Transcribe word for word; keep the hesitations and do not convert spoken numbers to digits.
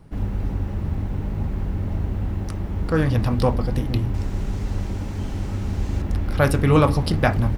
ก็ยังเห็นทำตัวปกติดีใครจะไปรู้เราเขาคิดแบบนั้น